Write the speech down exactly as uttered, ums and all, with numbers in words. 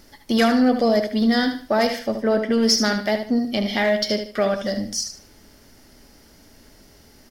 The Honourable Edwina, wife of Lord Louis Mountbatten, inherited Broadlands.